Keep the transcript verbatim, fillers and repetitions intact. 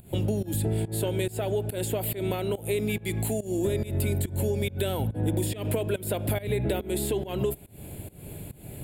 booze. Some mates I open so I feel man no any be cool, anything to cool me down. It was your problems I pile it down me so I know